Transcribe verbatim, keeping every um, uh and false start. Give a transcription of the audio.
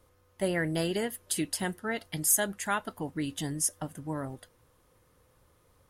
They are native to temperate and subtropical regions of the world.